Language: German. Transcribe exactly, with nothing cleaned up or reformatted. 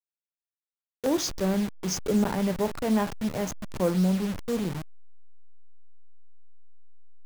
Ostern ist immer eine Woche nach dem ersten Vollmond im Frühling.